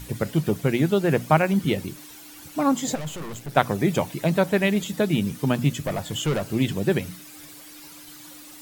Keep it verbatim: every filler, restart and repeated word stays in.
e per tutto il periodo delle Paralimpiadi. Ma non ci sarà solo lo spettacolo dei giochi a intrattenere i cittadini, come anticipa l'assessore a turismo ed eventi.